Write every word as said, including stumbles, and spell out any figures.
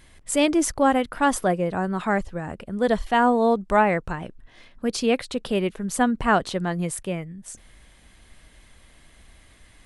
Sandy squatted cross-legged on the hearth-rug and lit a foul old briar pipe, which he extricated from some pouch among his skins.